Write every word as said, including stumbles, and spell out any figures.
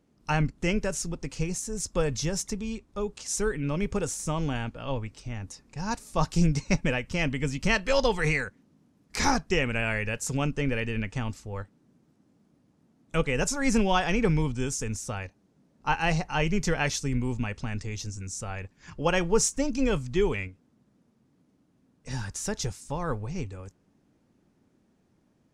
I think that's what the case is, but just to be okay, certain, let me put a sun lamp. Oh, we can't. God fucking damn it, I can't because you can't build over here. God damn it. Alright, that's one thing that I didn't account for. Okay, that's the reason why I need to move this inside. I, I, I need to actually move my plantations inside. What I was thinking of doing... Yeah, it's such a far away, though.